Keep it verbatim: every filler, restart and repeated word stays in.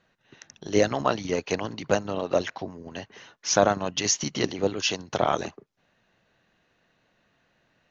Le anomalie che non dipendono dal comune saranno gestiti a livello centrale.